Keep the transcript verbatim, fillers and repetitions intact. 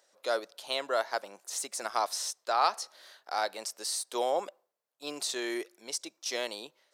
go with Canberra having six and a half start uh, against the Storm into Mystic Journey